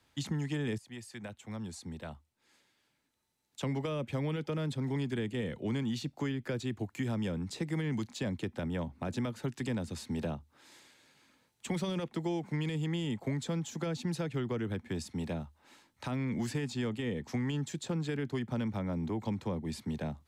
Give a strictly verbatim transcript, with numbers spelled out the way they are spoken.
이십육 일 에스비에스 낮 종합뉴스입니다. 정부가 병원을 떠난 전공의들에게 오는 이십구 일까지 복귀하면 책임을 묻지 않겠다며 마지막 설득에 나섰습니다. 총선을 앞두고 국민의힘이 공천 추가 심사 결과를 발표했습니다. 당 우세 지역에 국민 추천제를 도입하는 방안도 검토하고 있습니다.